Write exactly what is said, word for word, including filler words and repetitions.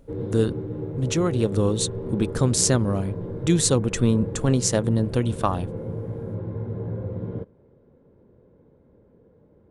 The majority of those who become samurai do so between twenty-seven and thirty-five.